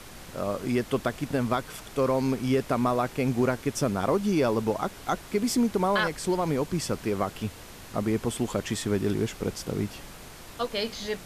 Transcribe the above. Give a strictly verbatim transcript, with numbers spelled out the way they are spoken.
Je to taký ten vak, v ktorom je tá malá kengura, keď sa narodí? Alebo ak, ak, keby si mi to mala nejak slovami opísať, tie vaky, aby jej posluchači si vedeli vieš predstaviť. OK, čiže